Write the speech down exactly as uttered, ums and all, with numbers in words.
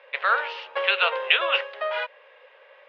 First to the news.